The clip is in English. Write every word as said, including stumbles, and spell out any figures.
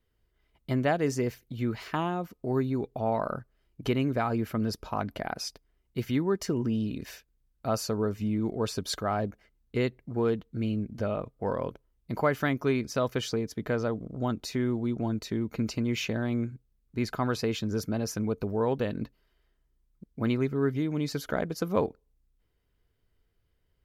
And that is if you have or you are getting value from this podcast. If you were to leave us a review or subscribe, it would mean the world. And quite frankly, selfishly, it's because I want to, we want to continue sharing these conversations, this medicine with the world. And when you leave a review, when you subscribe, it's a vote.